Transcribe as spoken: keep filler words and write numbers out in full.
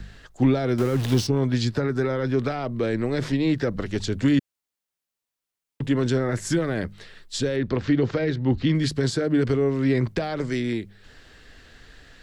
cullare dell'alto suono digitale della Radio D A B, e non è finita, perché c'è Twitch, ultima generazione, c'è il profilo Facebook indispensabile per orientarvi